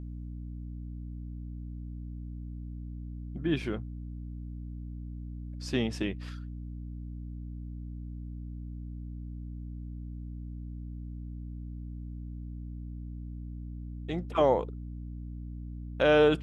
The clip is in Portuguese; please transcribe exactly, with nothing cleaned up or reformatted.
Bicho, sim, sim. Então, é,